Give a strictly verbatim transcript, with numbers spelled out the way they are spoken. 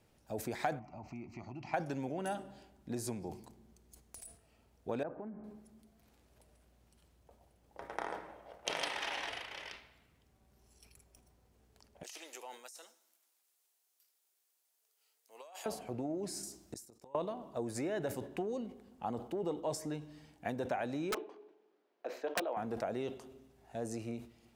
أو في حد أو في في حدود حد المرونة للزنبرك، ولكن عشرين جرام مثلا. نلاحظ حدوث استطالة أو زيادة في الطول عن الطول الأصلي عند تعليق الثقل أو عند تعليق هذه